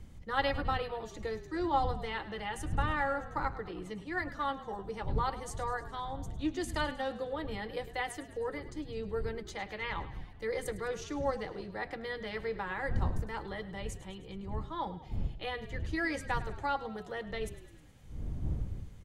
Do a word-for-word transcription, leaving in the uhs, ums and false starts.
Not everybody wants to go through all of that, but as a buyer of properties, and here in Concord, we have a lot of historic homes, you just got to know going in, if that's important to you, we're going to check it out. There is a brochure that we recommend to every buyer. It talks about lead-based paint in your home. And if you're curious about the problem with lead-based